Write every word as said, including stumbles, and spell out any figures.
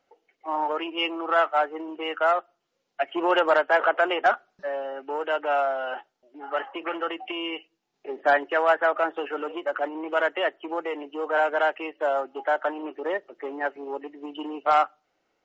horii eenyurraa kaaseen beekaa. Achi booda barataa qaxaleedha. Booda yuunivarsiitii Gondoritti saayinsii hawaasaa yookaan sooshooloojiidha kan inni barate. Achi booda ijoo garaa garaa keessa hojjetaa kan inni ture. Fakkeenyaaf World Vision fa'aa